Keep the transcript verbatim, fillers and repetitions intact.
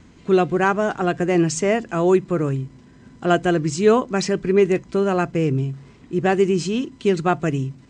Col·laborava a la cadena SER a Hoy por Hoy. A la televisió va ser el primer director de l'A P M i va dirigir Qui els va parir.